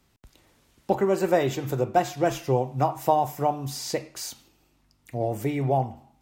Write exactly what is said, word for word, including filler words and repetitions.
Book a reservation for the best restaurant not far from six or V one.